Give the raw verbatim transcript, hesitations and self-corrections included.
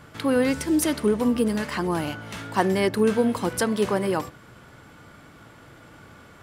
토요일 틈새 돌봄 기능을 강화해 관내 돌봄 거점 기관의 역